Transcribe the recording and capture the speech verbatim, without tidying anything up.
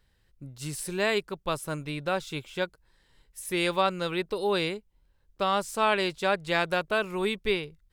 जिसलै इक पसंदीदा शिक्षक सेवानिवृत्त होए तां साढ़े चा जैदातर रोई पे।